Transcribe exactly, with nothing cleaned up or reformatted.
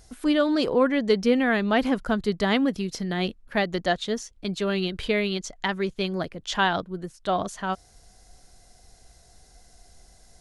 "If we'd only ordered the dinner, I might have come to dine with you tonight," cried the Duchess, enjoying and peering into everything like a child with its doll's house.